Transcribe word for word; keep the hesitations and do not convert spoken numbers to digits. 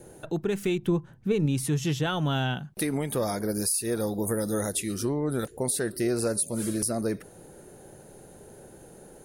o prefeito Vinícius Djalma. Tem muito a agradecer ao governador Ratinho Júnior, com certeza disponibilizando aí